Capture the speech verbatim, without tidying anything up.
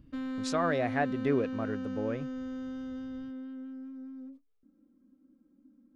I'm sorry I had to do it, muttered the boy.